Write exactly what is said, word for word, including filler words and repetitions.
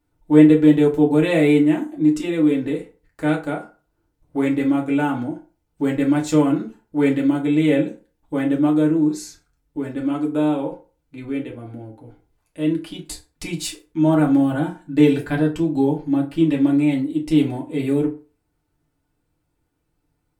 Wende bende opogore ahinya. Nitiere wende kaka wende mag lamo, wende machon, wende mag liel, wende mag arus, wende mag dhao gi wende mamoko. En kit tich moro amora, del kata tugo ma kinde mang'eny itimo e yor